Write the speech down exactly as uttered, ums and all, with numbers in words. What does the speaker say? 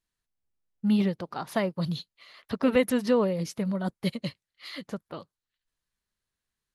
見るとか、最後に特別上映してもらってちょっと